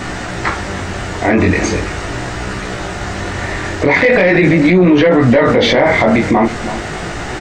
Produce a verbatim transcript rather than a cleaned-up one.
عند الإنسان. في الحقيقة هذه الفيديو مجرد دردشة حبيت معكم